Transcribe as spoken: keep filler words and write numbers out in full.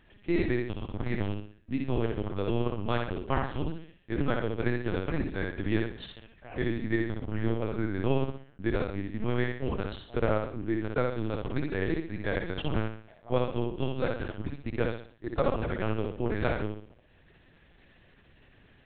que eventos ocurrieron, dijo el gobernador Michael Parsons en una conferencia de prensa este viernes. El incidente ocurrió alrededor de las diecinueve horas tras desatarse una tormenta eléctrica en la zona, cuando dos lanchas turísticas estaban navegando por el lago.